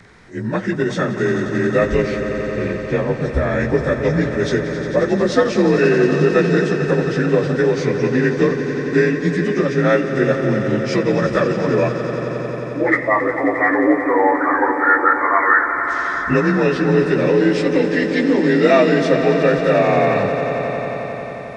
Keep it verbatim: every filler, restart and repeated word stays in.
Más que interesante de datos eh, que arroja esta encuesta dos mil trece, para conversar sobre los detalles de eso que estamos recibiendo a Santiago Soto, director del Instituto Nacional de la Juventud. Soto, buenas tardes, ¿cómo le va? Buenas tardes, ¿cómo están? Un gusto estar con ustedes esta tarde. Lo mismo decimos de este lado. Eh, Soto, ¿qué, qué novedades aporta esta,